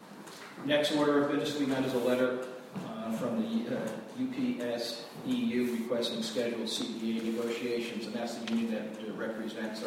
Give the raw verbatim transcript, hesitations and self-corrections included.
Next order of business we got is a letter uh, from the uh, U P S E U requesting scheduled C B A negotiations, and that's the union that uh, represents